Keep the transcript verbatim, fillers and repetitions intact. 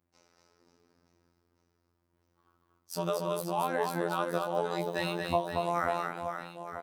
So those, those waters were not the only thing called Mara.